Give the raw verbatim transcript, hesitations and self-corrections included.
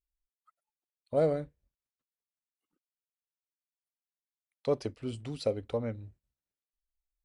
Ouais, ouais. Toi, t'es plus douce avec toi-même.